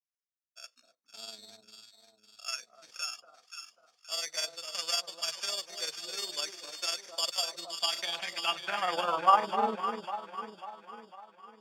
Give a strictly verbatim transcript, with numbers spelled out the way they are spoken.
Alright guys, that's gonna wrap up my show. If you guys are new, like, subscribe, Spotify, Google Podcast, hang out on the channel, or whatever.